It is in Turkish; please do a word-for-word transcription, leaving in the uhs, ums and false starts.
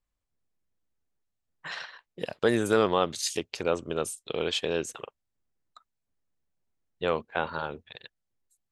Ya ben izlemem abi, çilek, kiraz, biraz öyle şeyler izlemem. Yok ha abi.